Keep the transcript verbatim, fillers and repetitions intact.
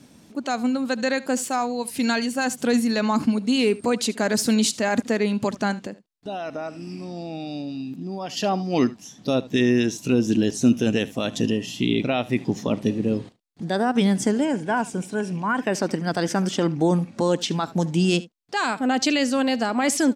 Având în vedere că s-au finalizat străzile Mahmudiei, Păcii, care sunt niște artere importante. Da, dar nu, nu așa mult. Toate străzile sunt în refacere și traficul foarte greu. Da, da, bineînțeles, da, sunt străzi mari care s-au terminat, Alexandru cel Bun, Păcii, Mahmudiei. Da, în acele zone, da, mai sunt